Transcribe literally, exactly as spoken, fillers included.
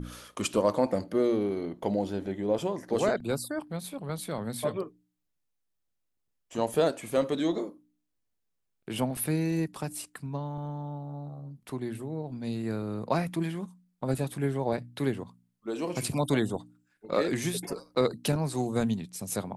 que je te raconte un peu euh, comment j'ai vécu la chose. Toi, tu, Ouais, bien sûr, bien sûr, bien sûr, bien sûr. tu en fais, un- tu fais un peu de yoga? J'en fais pratiquement tous les jours, mais euh, ouais, tous les jours. On va dire tous les jours, ouais, tous les jours. Tous les jours, tu fais Pratiquement tous ça. les jours. Ok. Euh, juste euh, quinze ou vingt minutes, sincèrement.